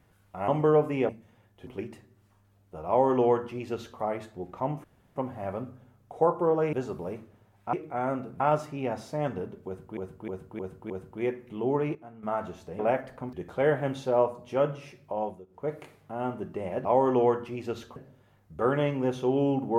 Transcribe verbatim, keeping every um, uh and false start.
a number of the to complete, that our Lord Jesus Christ will come from heaven, corporally, visibly, and as he ascended with, with, with, with, with great glory and majesty, elect come to declare himself judge of the quick and the dead, our Lord Jesus Christ, burning this old world